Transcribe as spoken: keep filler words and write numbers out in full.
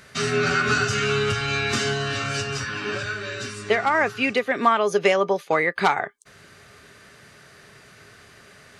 There are a few different models available for your car.